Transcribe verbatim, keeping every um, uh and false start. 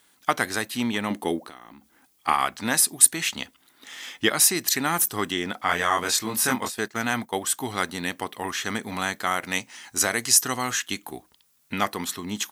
A tak zatím jenom koukám. A dnes úspěšně. Je asi třináct hodin a já ve sluncem osvětleném kousku hladiny pod olšemi u mlékárny zaregistroval štiku. Na tom sluníčku